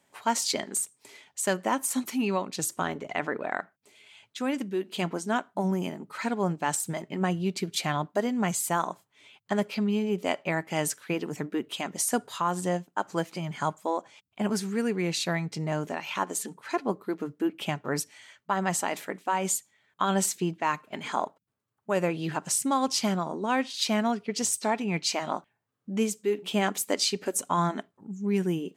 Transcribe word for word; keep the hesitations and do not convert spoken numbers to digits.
questions. So that's something you won't just find everywhere. Joining the bootcamp was not only an incredible investment in my YouTube channel, but in myself. And the community that Erica has created with her bootcamp is so positive, uplifting, and helpful. And it was really reassuring to know that I had this incredible group of bootcampers by my side for advice, honest feedback, and help. Whether you have a small channel, a large channel, you're just starting your channel, these boot camps that she puts on really